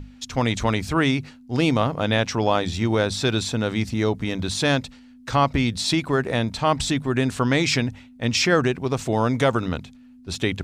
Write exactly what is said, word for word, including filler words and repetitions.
twenty twenty-three, Lima, a naturalized U S citizen of Ethiopian descent, copied secret and top-secret information and shared it with a foreign government. The State